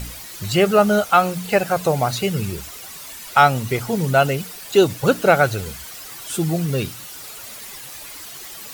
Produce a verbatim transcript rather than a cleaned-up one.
जेब्लानो आं खेरखाथ' मासे नुयो, आं बेखौ नुनानै जोबोद रागा जोङो। सुबुं नै